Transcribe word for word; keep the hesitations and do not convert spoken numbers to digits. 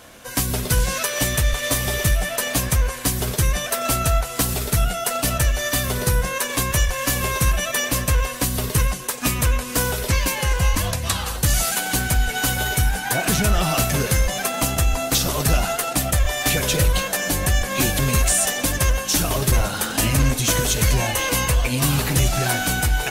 Ercan Haklı, çalda, köçek, hitmix, çalda, en müthiş köçekler, en iyi klipler.